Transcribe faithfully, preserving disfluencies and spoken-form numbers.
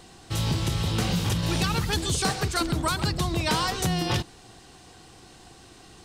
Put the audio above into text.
We got a pencil sharp and dropping rhymes like Lonely Island.